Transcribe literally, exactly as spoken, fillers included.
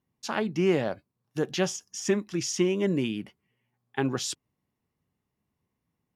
this idea that just simply seeing a need and responding